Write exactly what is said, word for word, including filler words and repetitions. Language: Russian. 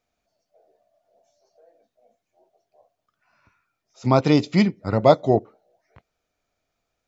смотреть фильм робокоп